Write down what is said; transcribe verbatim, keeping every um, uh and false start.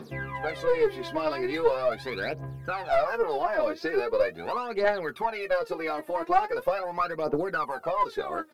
Especially if she's smiling at you, I always say that. I don't know why I always say that, but I do. Hello again, we're twenty-eight now till the hour, four o'clock, and the final reminder about the word now for our call this hour.